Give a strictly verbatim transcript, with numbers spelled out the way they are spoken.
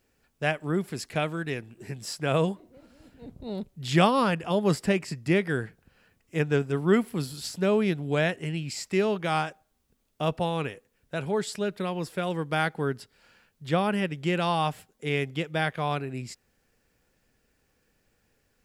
That roof is covered in, in snow. John almost takes a digger, and the, the roof was snowy and wet, and he still got up on it. That horse slipped and almost fell over backwards. John had to get off and get back on, and he's